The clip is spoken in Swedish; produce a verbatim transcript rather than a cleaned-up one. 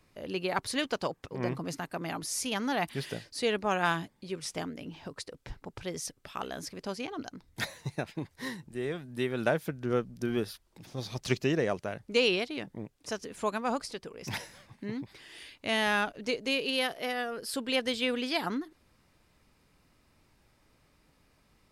ligger absoluta topp och mm. den kommer vi snacka mer om senare. Just det. Så är det bara julstämning högst upp på prispallen. Ska vi ta oss igenom den? det, är, det är väl därför du, du har tryckt i dig allt där. Det är det ju. Mm. Så att frågan var högst retorisk. Mm. eh, det, det är, eh, så blev det jul igen.